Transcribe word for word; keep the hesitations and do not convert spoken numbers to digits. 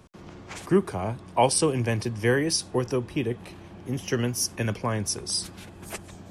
Gruca also invented various orthopedic instruments and appliances.